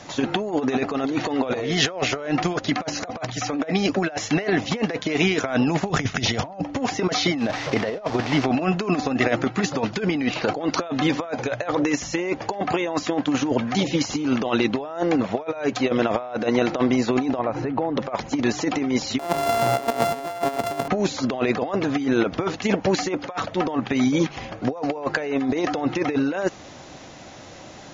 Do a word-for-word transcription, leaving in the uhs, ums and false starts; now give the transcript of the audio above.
Ce tour de l'économie congolaise. Oui, Georges, un tour qui passera par Kisangani où la S N E L vient d'acquérir un nouveau réfrigérant pour ses machines. Et d'ailleurs, Godlive Omondo nous en dirait un peu plus dans deux minutes. Contrat Bivac R D C, compréhension toujours difficile dans les douanes. Voilà qui amènera Daniel Tambizoni dans la seconde partie de cette émission. Poussent dans les grandes villes, peuvent-ils pousser partout dans le pays? Bois Bois K M B tenter de l'installer.